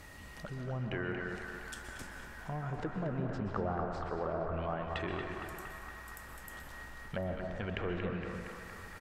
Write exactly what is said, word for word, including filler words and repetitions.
I wonder... Oh, I think I might need some glass for what I have in mind too. Man, inventory's getting